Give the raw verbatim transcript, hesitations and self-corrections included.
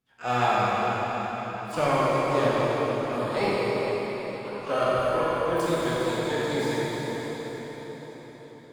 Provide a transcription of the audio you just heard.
Um, so yeah, no, eight, uh, fourteen, fifteen, fifteen, sixteen.